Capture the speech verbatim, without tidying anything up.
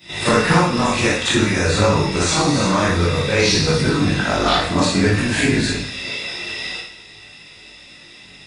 For a couple not yet two years old, the sudden arrival of a baby baboon in her life must have been confusing.